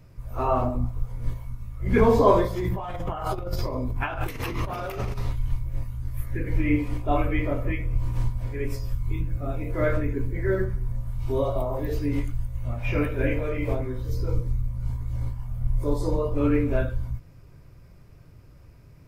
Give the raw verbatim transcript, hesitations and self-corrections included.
Um, you can also obviously find passwords from app.config files. Typically, W B config, if it's in, uh, incorrectly configured, will uh, obviously uh, show it to anybody on your system. It's also worth noting that